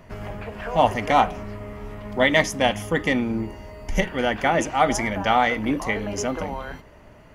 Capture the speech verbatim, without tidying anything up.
Oh, thank God. Right next to that frickin' pit where that guy's obviously gonna die and mutate into something.